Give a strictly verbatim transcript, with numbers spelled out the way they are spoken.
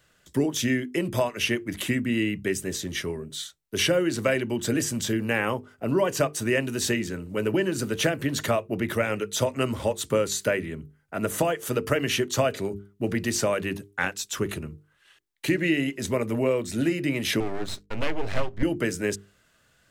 Brought to you in partnership with Q B E Business Insurance. The show is available to listen to now and right up to the end of the season, when the winners of the Champions Cup will be crowned at Tottenham Hotspur Stadium and the fight for the Premiership title will be decided at Twickenham. Q B E is one of the world's leading insurers and they will help your business